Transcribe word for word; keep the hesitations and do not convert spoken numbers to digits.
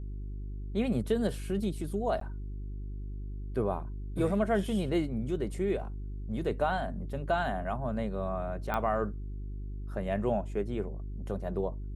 因为你真的实际去做呀，对吧？有什么事儿就你得你就得去啊，你就得干，你真干，然后那个加班很严重，学技术，挣钱多。